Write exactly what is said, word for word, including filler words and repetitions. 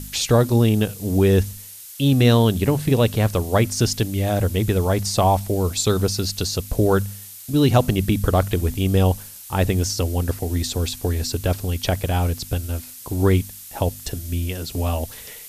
struggling with email and you don't feel like you have the right system yet, or maybe the right software or services to support really helping you be productive with email, I think this is a wonderful resource for you. So definitely check it out. It's been of great help to me as well.